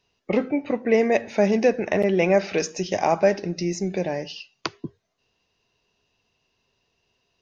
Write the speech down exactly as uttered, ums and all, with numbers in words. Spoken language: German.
Rückenprobleme verhinderten eine längerfristige Arbeit in diesem Bereich.